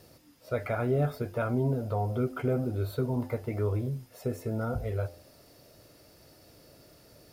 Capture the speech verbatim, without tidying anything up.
Sa carrière se termine dans deux clubs de seconde catégorie, Cesena et Lecce.